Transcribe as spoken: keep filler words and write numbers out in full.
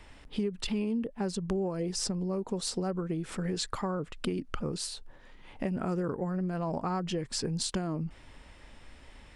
He obtained as a boy some local celebrity for his carved gateposts and other ornamental objects in stone.